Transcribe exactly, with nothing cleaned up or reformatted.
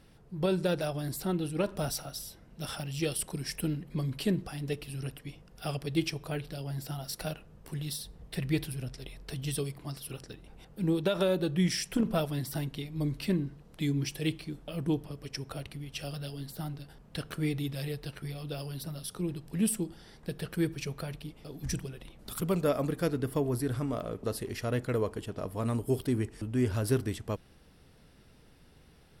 بل دا د افغانستان د ضرورت په اساس د خارجي عسکرو شتون ممکن پاینده کې ضرورت وي. هغه په دې چوکاټ کې د افغانستان عسكر، پولیس تربیه ته ضرورت لري، تجهیز او اکمال ته ضرورت لري. نو دغه د دوی شتون په افغانستان کې ممکن د یو مشترک اډو په چوکاټ کې وي چې هغه د افغانستان د تقویه د ادارې تقویه او د افغانستان د عسکرو د پولیسو د تقویه په چوکاټ کې وجود ولري. تقریبا د امریکا د دفاع وزیر هم داسې اشاره کړې وه چې د افغانان غوښتي وي دوی حاضر دي چې په